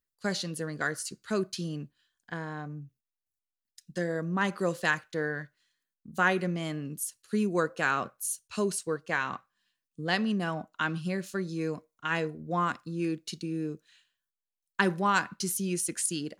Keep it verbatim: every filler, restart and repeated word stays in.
questions in regards to protein, um, their microfactor, vitamins, pre-workouts, post-workout. Let me know. I'm here for you. I want you to do, I want to see you succeed.